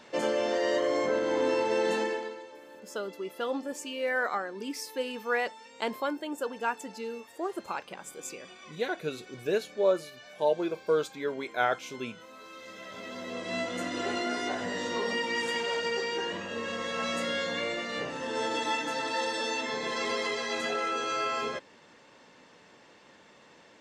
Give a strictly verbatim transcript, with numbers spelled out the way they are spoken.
Episodes we filmed this year, our least favorite, and fun things that we got to do for the podcast this year. Yeah, because this was probably the first year we actually...